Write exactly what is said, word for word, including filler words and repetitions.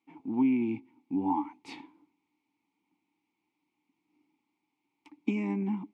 we want. In